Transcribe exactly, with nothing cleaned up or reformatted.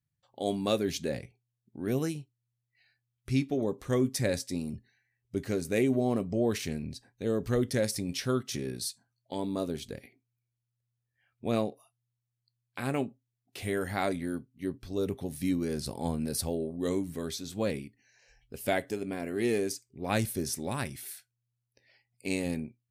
on Mother's Day. Really? People were protesting because they want abortions. They were protesting churches on Mother's Day. Well, I don't care how your, your political view is on this whole Roe versus Wade. The fact of the matter is, life is life. And